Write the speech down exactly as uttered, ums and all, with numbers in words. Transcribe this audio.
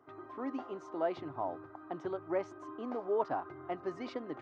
through the installation hole until it rests in the water and position the